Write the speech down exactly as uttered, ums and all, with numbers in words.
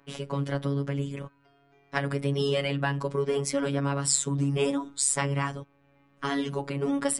contra todo peligro. A lo que tenía en el banco Prudencio lo llamaba su dinero sagrado, algo que nunca se